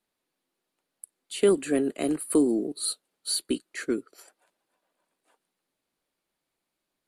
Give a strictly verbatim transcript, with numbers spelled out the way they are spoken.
Children and fools speak truth.